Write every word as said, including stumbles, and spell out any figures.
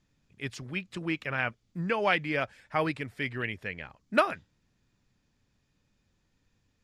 It's week to week, and I have no idea how he can figure anything out. None.